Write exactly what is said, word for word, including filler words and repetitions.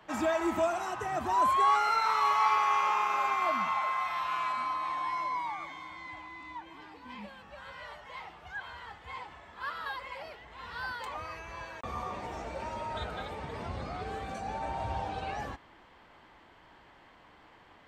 Ready for Latte Foscom!